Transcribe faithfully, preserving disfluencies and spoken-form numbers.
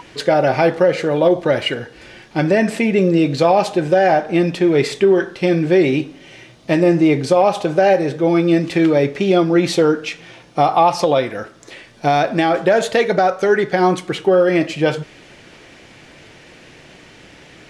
It's got a high pressure, a low pressure. I'm then feeding the exhaust of that into a Stewart ten V, and then the exhaust of that is going into a P M Research uh, oscillator. Uh, now it does take about thirty pounds per square inch. Just